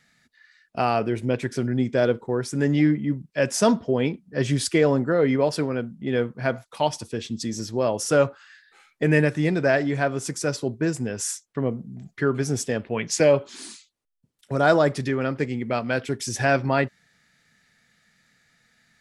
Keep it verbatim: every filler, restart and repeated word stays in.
Uh, there's metrics underneath that, of course. And then you, you, at some point, as you scale and grow, you also want to, you know, have cost efficiencies as well. So, and then at the end of that, you have a successful business from a pure business standpoint. So what I like to do when I'm thinking about metrics is have my